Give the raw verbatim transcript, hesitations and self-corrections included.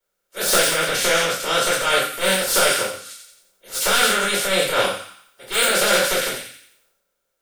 This segment of the show is sponsored by Fan Cycle. It's time to rethink health. The game is out of Tiffany.